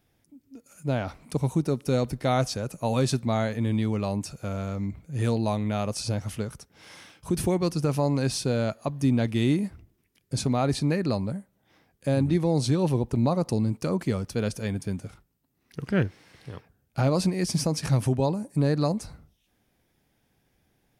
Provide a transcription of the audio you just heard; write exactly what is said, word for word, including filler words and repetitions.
nou ja, toch een goed op de, op de kaart zet. Al is het maar in hun nieuwe land um, heel lang nadat ze zijn gevlucht. Goed voorbeeld is daarvan is uh, Abdi Nagee, een Somalische Nederlander. En die won zilver op de marathon in Tokio twintig eenentwintig. Oké. Okay. Ja. Hij was in eerste instantie gaan voetballen in Nederland.